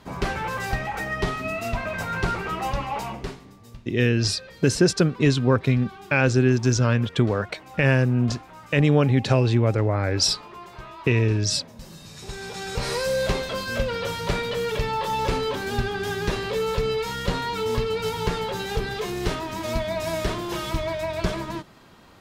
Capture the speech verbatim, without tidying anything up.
Is the system is working as it is designed to work. And anyone who tells you otherwise is